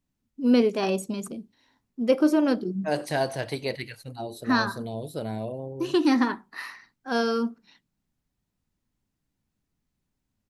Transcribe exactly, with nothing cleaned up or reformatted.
मिलता है इसमें से। देखो सुनो तुम। अच्छा अच्छा, ठीक है ठीक है, सुनाओ सुनाओ हाँ। सुनाओ सुनाओ। हाँ। अ,